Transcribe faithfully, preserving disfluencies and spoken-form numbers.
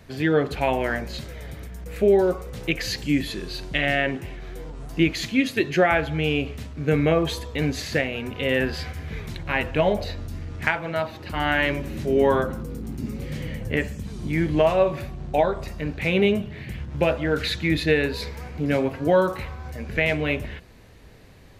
Zero tolerance for excuses. And the excuse that drives me the most insane is I don't have enough time for. If you love art and painting, but your excuse is, you know, with work and family,